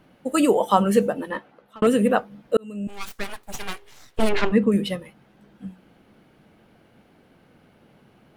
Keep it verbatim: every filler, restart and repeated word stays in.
กูก็อยู่กับความรู้สึกแบบนั้นอะความรู้สึกที่แบบเออมึงรักแฟนรักกูใช่ไหมยังทำให้กูอยู่ใช่ไหม